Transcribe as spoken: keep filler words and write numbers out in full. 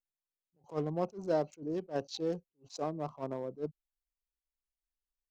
مکالمات ضبط‌شده بچه، دوستان و خانواده